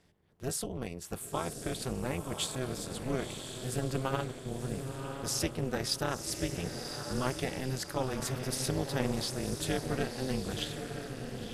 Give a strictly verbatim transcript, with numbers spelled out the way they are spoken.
This all means the five-person language services work is in demand more than ever. The second they start speaking, Micah and his colleagues have to simultaneously interpret it in English.